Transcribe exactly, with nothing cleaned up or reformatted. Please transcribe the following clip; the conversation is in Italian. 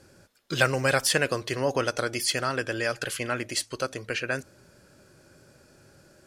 La numerazione continuò quella tradizionale delle altre finali disputate in precedenza.